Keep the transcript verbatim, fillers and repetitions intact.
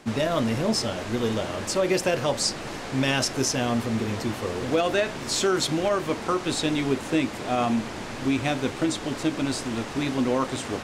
down the hillside really loud. So I guess that helps mask the sound from getting too far away. Well, that serves more of a purpose than you would think. Um, we have the principal timpanist of the Cleveland Orchestra